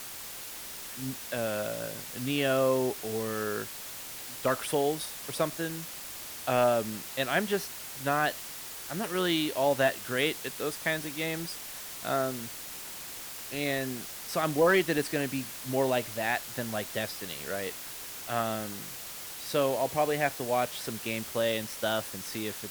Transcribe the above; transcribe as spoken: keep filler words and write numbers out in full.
uh, Neo or Dark Souls or something. Um, and I'm just not, I'm not really all that great at those kinds of games. Um, and so I'm worried that it's going to be more like that than like Destiny, right? Um, so I'll probably have to watch some gameplay and stuff and see if it